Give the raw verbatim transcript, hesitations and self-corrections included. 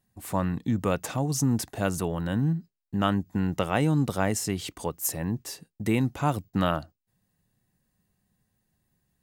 Von über tausend Personen nannten dreiunddreißig Prozent den Partner.